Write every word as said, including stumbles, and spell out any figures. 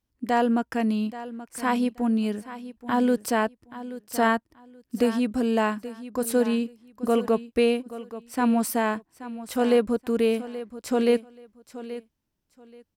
दाल माखानी, शाही पनीर, आलू चाट, चाट, दही भल्ला, कच'री, गलगप्पे, साम'सा, छोले भटुरे, छोले